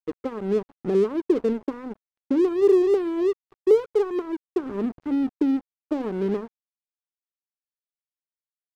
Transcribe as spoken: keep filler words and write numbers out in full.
ก่อนเนี่ยมาเล่าสู่กันฟังน้องรู้ไหมเมื่อประมาณ สามพัน ปีก่อนเนี่ยนะ